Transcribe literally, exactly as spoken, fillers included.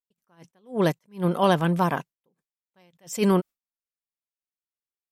Että luulet minun olevan varattu, tai että sinun